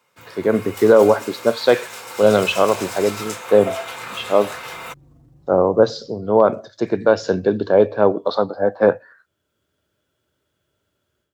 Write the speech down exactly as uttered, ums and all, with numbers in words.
في جنب كده واحبس نفسك ولا أنا مش هعرف الحاجات دي تاني، مش هعرف. فبس وإن هو تفتكر بقى السلبيات بتاعتها والآثار بتاعتها.